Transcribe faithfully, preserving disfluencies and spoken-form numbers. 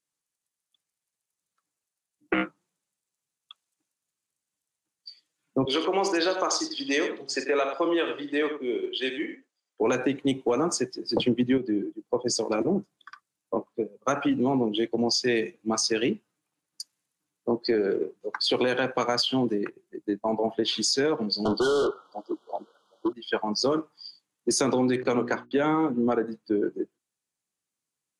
Donc, je commence déjà par cette vidéo. C'était la première vidéo que j'ai vue pour la technique Wanand. C'est une vidéo du, du professeur Lalonde. Donc, euh, rapidement, donc j'ai commencé ma série. Donc, euh, donc, sur les réparations des, des tendons fléchisseurs, nous avons deux dans, dans, dans différentes zones. Les syndromes des canocarpiens, une maladie de, de